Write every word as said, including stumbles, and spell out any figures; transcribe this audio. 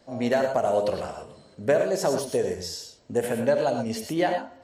mirar para otro lado. Verles a ustedes defender la amnistía